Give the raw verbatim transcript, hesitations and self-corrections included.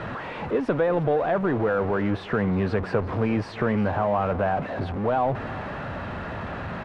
is available everywhere where you stream music, so please stream the hell out of that as well.